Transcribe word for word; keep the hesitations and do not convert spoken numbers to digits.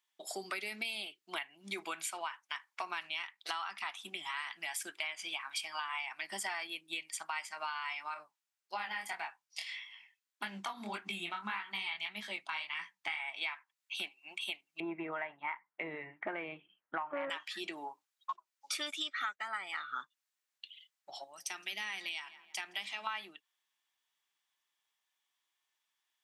ปกคลุมไปด้วยเมฆเหมือนอยู่บนสวรรค์น่ะประมาณเนี้ยแล้วอากาศที่เหนือเหนือสุดแดนสยามเชียงรายอ่ะมันก็จะเย็นๆสบายๆว่าว่าน่าจะแบบมันต้องมูดดีมากๆแน่เนี้ยไม่เคยไปนะแต่อยากเห็นเห็นรีวิวอะไรเงี้ยเออก็เลยลองแนะนำพี่ดูชื่อที่พักอะไรอ่ะคะโอ้โหจำไม่ได้เลยอ่ะจำได้แค่ว่าอยู่